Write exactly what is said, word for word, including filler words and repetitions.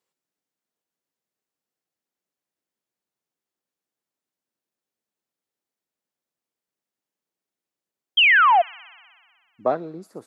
Vale, listos.